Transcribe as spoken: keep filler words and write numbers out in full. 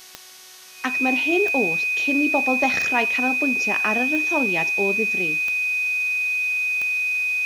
Ac mae'r hyn oll cyn i bobl ddechrau canolbwyntio ar yr etholiad o ddifri.